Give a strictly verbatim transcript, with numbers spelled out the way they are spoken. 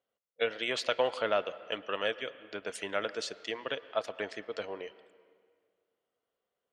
El río está congelado, en promedio, desde finales de septiembre hasta principios de junio.